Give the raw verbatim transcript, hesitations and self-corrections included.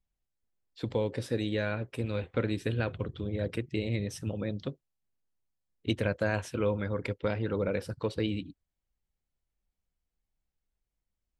Supongo que sería que no desperdices la oportunidad que tienes en ese momento y trata de hacer lo mejor que puedas y lograr esas cosas y